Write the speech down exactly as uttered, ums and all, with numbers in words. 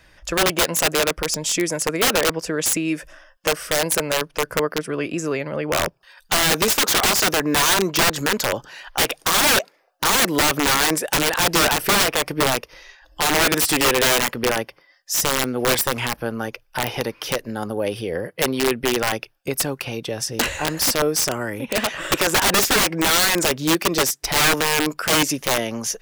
to really get inside the other person's shoes. And so, yeah, they're able to receive their friends and their, their coworkers really easily and really well. Uh, these folks are also, they're non-judgmental. Like, I, I love nines. I mean, I do. I feel like I could be like, on the way to the studio today, and I could be like, Sam, the worst thing happened, like, I hit a kitten on the way here. And you would be like, it's okay, Jesse. I'm so sorry. Yeah. Because I just feel like nines, like, you can just tell them crazy things.